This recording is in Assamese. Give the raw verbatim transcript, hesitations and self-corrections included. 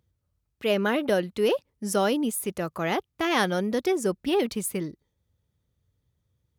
প্ৰেমাৰ দলটোৱে জয় নিশ্চিত কৰাত তাই আনন্দতে জঁপিয়াই উঠিছিল